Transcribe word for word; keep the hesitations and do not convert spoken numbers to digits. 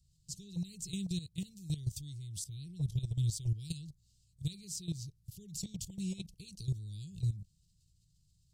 The Golden Knights aim to end their three-game slide when they play the Minnesota Wild. Vegas is forty-two twenty-eight eight overall, and